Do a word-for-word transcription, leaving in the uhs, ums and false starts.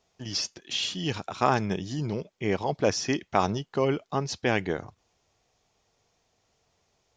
Le journaliste Shir Ran Yinon est remplacé par Nicole Ansperger.